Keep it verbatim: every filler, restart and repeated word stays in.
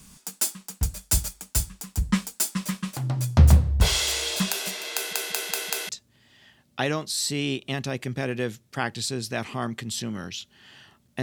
I don't see anti-competitive practices that harm consumers.